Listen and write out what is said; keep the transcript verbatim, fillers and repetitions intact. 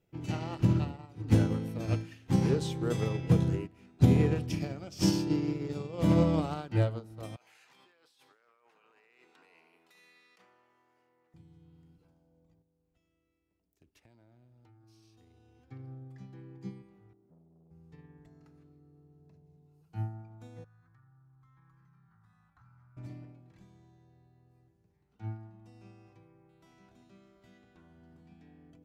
I never thought this river would lead me to Tennessee. Oh, I never thought this river would lead me to Tennessee.